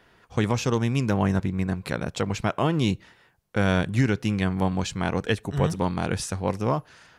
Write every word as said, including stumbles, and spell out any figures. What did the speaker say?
hogy vasarról még minden mai napig még nem kellett. Csak most már annyi uh, gyűrött ingem van most már ott egy kupacban uh-huh. már összehordva,